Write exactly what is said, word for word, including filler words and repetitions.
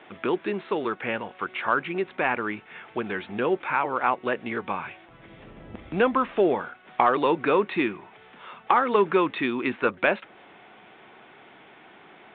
a built-in solar panel for charging its battery when there's no power outlet nearby. Number four. Arlo Go two. Arlo Go two is the best